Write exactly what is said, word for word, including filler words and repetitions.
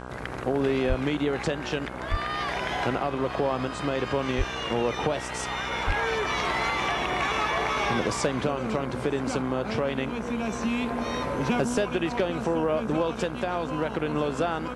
all the uh, media attention and other requirements made upon you, or requests, and at the same time trying to fit in some uh, training. Has said that he's going for uh, the World ten thousand record in Lausanne.